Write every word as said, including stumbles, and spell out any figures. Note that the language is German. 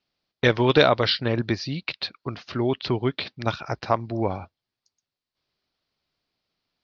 Er wurde aber schnell besiegt und floh zurück nach Atambua.